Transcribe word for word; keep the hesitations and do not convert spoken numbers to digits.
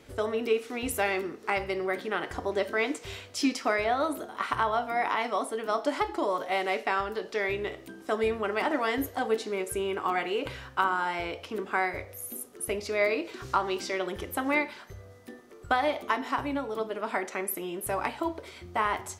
filming day for me, so I'm, I've been working on a couple different tutorials. However, I've also developed a head cold, and I found during filming one of my other ones, of which you may have seen already, uh, Kingdom Hearts Sanctuary. I'll make sure to link it somewhere. But I'm having a little bit of a hard time singing, so I hope that